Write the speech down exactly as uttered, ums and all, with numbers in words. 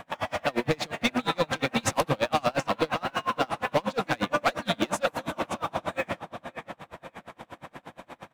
那吴佩兄拼命用这个低扫腿啊来扫对方，那黄胜凯也完以颜色。